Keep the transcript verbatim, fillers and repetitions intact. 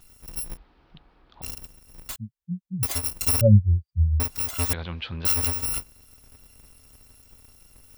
제가 좀 존재